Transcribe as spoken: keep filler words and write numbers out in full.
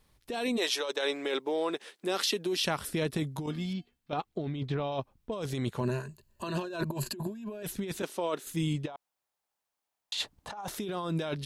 در این اجرا در این ملبورن نقش دو شخصیت گلی و امید را بازی می کنند. آنها در گفتگویی با اس بی اس فارسی در تأثیر آن در